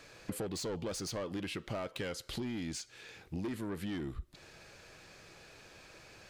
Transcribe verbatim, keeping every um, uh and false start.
Fold the Soul, Bless His Heart Leadership Podcast. Please leave a review.